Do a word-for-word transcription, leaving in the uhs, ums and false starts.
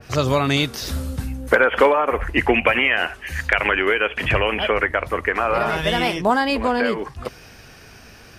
Bona nit. Pere Escobar i companyia. Carme Lloberes, Pitxa Alonso, Ricard Torquemada. Bona nit, bona nit.